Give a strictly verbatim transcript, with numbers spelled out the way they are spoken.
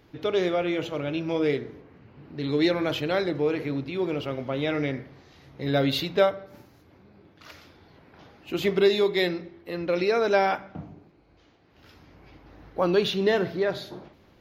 Directores de varios organismos de, del Gobierno Nacional, del Poder Ejecutivo, que nos acompañaron en, en la visita. Yo siempre digo que en, en realidad la, cuando hay sinergias,